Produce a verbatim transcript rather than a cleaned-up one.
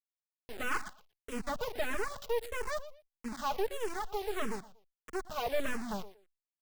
না, এটা তো দারুণ খুশি। ভাবিনি এরকম হলো, খুব ভালো লাগলো।